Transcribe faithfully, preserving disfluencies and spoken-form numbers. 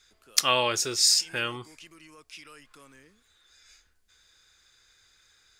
Oh, is this him?